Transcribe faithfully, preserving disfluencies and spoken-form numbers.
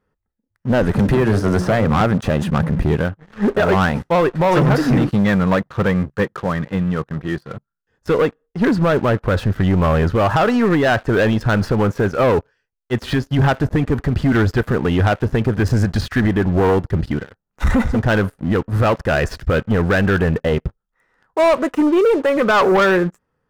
No, the computers are the same. I haven't changed my computer. They're yeah, like, lying. Molly, Molly how do you... sneaking in and like putting Bitcoin in your computer. So like, here's my, my question for you, Molly, as well. How do you react to any time someone says, oh, it's just, you have to think of computers differently. You have to think of this as a distributed world computer. Some kind of, you know, Weltgeist, but, you know, rendered in ape. Well, the convenient thing about words